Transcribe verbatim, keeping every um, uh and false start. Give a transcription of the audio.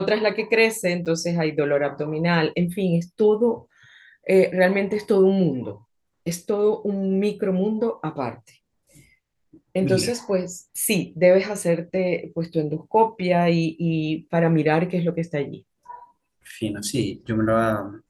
otra es la que crece, entonces hay dolor abdominal, en fin, es todo, eh, realmente es todo un mundo, es todo un micromundo aparte. Mira, Entonces, pues sí, debes hacerte pues tu endoscopia y, y para mirar qué es lo que está allí. fino, sí, yo me lo, ha-